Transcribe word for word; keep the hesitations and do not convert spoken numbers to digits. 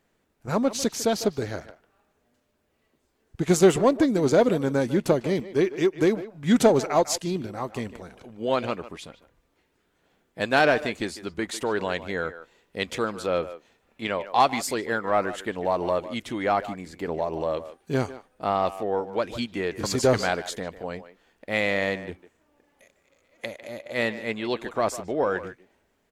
And how much success have they had? Because there's one thing that was evident in that Utah game. They, it, they Utah was out-schemed and out-game planned. one hundred percent. And that, I think, is the big storyline here in terms of, you know, obviously Aaron Rodgers getting a lot of love. I Tuiaki needs to get a lot of love yeah. uh, for what he did yes, from a schematic does. standpoint. And, and, and you look across the board,